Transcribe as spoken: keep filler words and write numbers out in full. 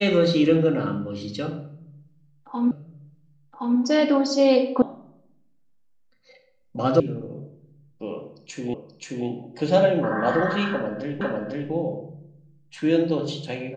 범죄도시 이런 거는 안 보시죠? 범, 범죄도시, 그, 마동 그 주인 주인 그 사람이 마동석이가 만들고 만들고 주연도 자기가